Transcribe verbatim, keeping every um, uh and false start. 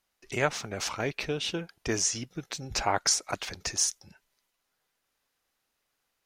Er von der Freikirche der Siebenten-Tags-Adventisten.